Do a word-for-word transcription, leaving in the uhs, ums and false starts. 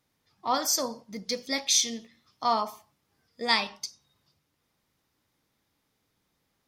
Also, the deflection of light.